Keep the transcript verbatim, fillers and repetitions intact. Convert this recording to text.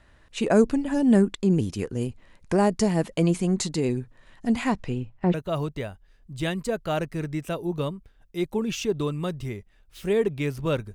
She opened her note immediately, glad to have anything to do, and happy as होत्या ज्यांच्या कारकिर्दीचा उगम एकोणीसशे दोन मध्ये फ्रेड गेझबर्ग